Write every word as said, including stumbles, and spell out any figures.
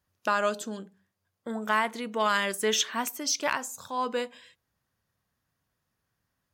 براتون اونقدری با ارزش هستش که از خواب